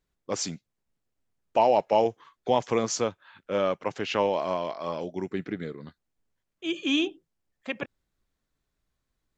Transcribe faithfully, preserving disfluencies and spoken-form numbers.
assim, pau a pau com a França uh, para fechar o, a, a, o grupo em primeiro, né? E, e